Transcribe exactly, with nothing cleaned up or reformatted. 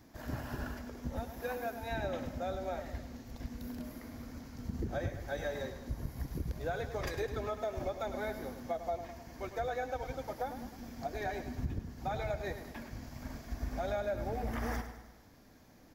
Nanti angkatnya, dale más. Ahí, ahí, ahí, ahí. Y dale con derecho, no tan, no tan recio. Pa, pa, voltea la llanta un poquito para acá. Así, ahí. Dale ahora sí. Dale, dale, al boom.